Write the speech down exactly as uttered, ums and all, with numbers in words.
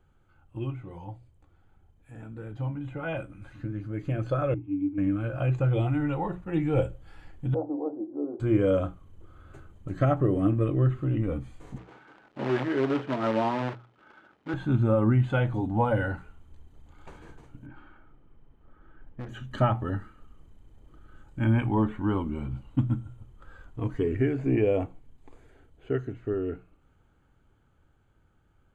loose roll, and they told me to try it because they can't solder anything. I, I stuck it on there and it works pretty good. It doesn't work as good as the uh, the copper one, but it works pretty good. Over here, this one I wound. This is a recycled wire. It's copper, and it works real good. Okay, here's the uh, circuit for